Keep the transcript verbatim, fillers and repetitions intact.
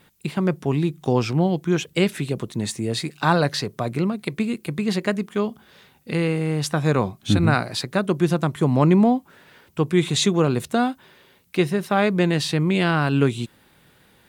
είχαμε πολύ κόσμο ο οποίος έφυγε από την εστίαση, άλλαξε επάγγελμα και πήγε, και πήγε σε κάτι πιο ε, σταθερό. Mm-hmm. Σε, ένα, σε κάτι το οποίο θα ήταν πιο μόνιμο, το οποίο είχε σίγουρα λεφτά και δεν θα έμπαινε σε μια λογική